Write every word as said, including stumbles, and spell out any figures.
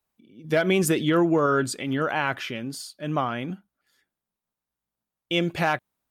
that means that your words and your actions and mine impact